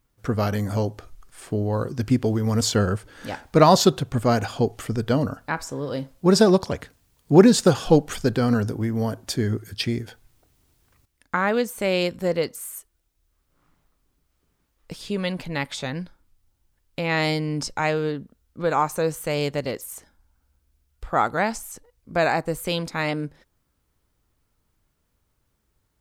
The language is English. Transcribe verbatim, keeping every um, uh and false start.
providing hope for the people we want to serve, yeah. but also to provide hope for the donor. Absolutely. What does that look like? What is the hope for the donor that we want to achieve? I would say that it's human connection. And I would, would also say that it's progress. But at the same time,